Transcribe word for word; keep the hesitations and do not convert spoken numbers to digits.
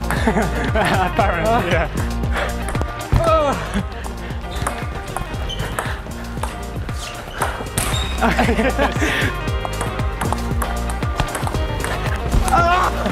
Apparently, yeah. Oh. Yes.